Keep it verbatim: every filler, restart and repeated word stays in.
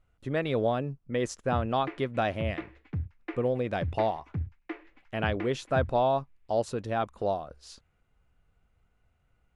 To many a one mayst thou not give thy hand, but only thy paw, and I wish thy paw also to have claws.